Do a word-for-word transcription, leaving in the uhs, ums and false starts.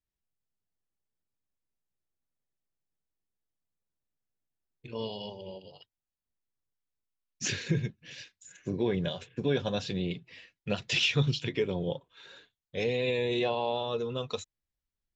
いやー、すごいな。すごい話になってきましたけども。ええ、いやー、でもなんか